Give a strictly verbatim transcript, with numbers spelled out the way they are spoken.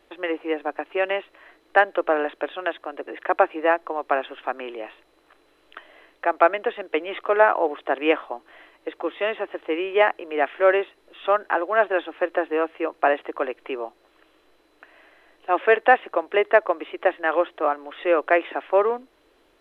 merecidas vacaciones tanto para las personas con discapacidad como para sus familias. Campamentos en Peñíscola o Bustarviejo, excursiones a Cercedilla y Miraflores son algunas de las ofertas de ocio para este colectivo. La oferta se completa con visitas en agosto al Museo CaixaForum,